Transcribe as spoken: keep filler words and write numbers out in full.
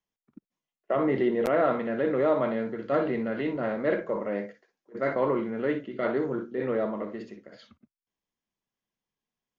Trammiliini rajamine lennujaamani on küll Tallinna linna ja Merko projekt, kuid väga oluline lõik igal juhul lennujaama logistikas.